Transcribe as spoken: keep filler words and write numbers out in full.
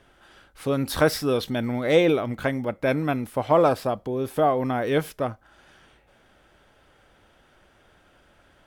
fået en tres-siders manual omkring, hvordan man forholder sig både før, under og efter.